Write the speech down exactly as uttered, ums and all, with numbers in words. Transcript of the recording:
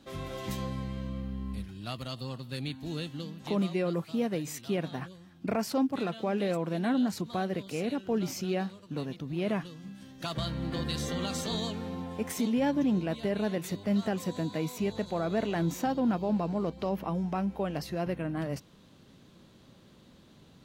El labrador de mi pueblo. Con ideología de izquierda, razón por la cual le ordenaron a su padre, que era policía, lo detuviera. Cavando de sol a sol. Exiliado en Inglaterra del setenta al setenta y siete por haber lanzado una bomba molotov a un banco en la ciudad de Granada.